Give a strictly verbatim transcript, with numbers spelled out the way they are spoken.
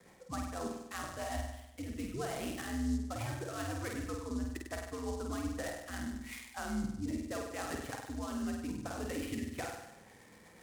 myself out there in a big way, and by now I have written a book on the successful author mindset, and um, you know, delved down at chapter one, and I think validation of chapter